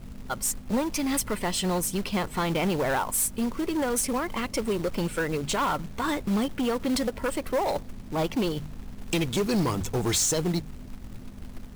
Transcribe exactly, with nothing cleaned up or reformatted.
LinkedIn has professionals you can't find anywhere else, including those who aren't actively looking for a new job, but might be open to the perfect role, like me. In a given month, over seventy...